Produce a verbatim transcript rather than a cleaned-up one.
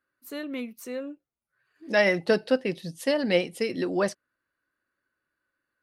Utile, mais utile. Ben, tout tout est utile, mais tu sais, le où est-ce